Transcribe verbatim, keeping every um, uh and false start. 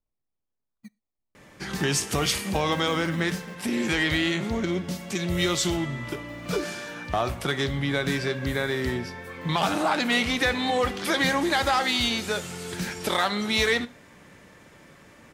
Questo sfogo me lo permettete che vi fuori tutto il mio sud. Altre che milanese e milanese. Mallatemi chi ti è morto, mi è rovinata la vita. Tranvire